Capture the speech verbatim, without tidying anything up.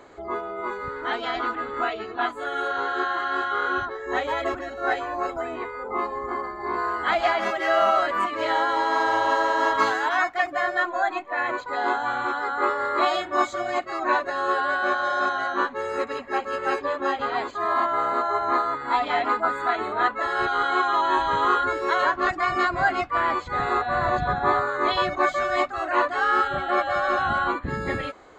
А я люблю твои глаза, а я люблю твою улыбку, а я люблю тебя, когда на море качка и бушует ураган. Ты приходи ко мне, морячка, а я любовь свою отдам. А когда на море качка и бушует ураган,